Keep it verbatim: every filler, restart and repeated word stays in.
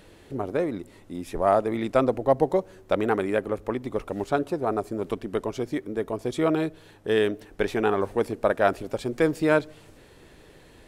más débil y se va debilitando poco a poco, también a medida que los políticos como Sánchez van haciendo todo tipo de concesiones, eh, presionan a los jueces para que hagan ciertas sentencias.